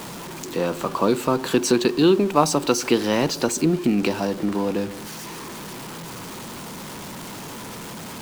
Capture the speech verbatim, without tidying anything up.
Der Verkäufer kritzelte irgendwas auf das Gerät, das ihm hingehalten wurde.